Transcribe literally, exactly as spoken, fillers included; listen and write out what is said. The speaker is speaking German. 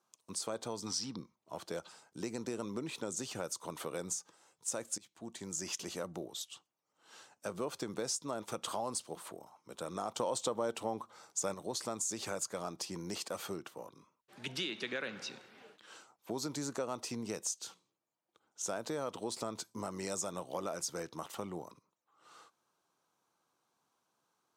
Und zweitausendsieben, auf der legendären Münchner Sicherheitskonferenz, zeigt sich Putin sichtlich erbost. Er wirft dem Westen einen Vertrauensbruch vor. Mit der NATO-Osterweiterung seien Russlands Sicherheitsgarantien nicht erfüllt worden. Wo sind diese Garantien jetzt? Seither hat Russland immer mehr seine Rolle als Weltmacht verloren.